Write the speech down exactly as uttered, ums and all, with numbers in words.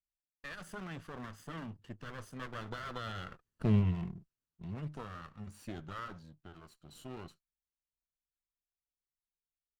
Essa é uma informação que estava sendo aguardada com muita ansiedade pelas pessoas.